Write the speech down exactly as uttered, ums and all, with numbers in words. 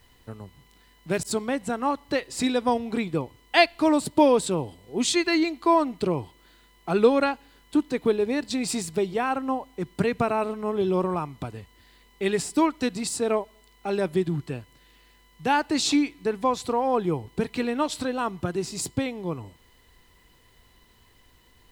Verso mezzanotte si levò un grido: ecco lo sposo, uscitegli incontro. Allora tutte quelle vergini si svegliarono e prepararono le loro lampade. E le stolte dissero alle avvedute: dateci del vostro olio, perché le nostre lampade si spengono.